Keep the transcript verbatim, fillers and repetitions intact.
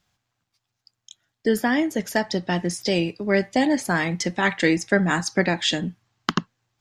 Designs accepted by the state were then assigned to factories for mass production.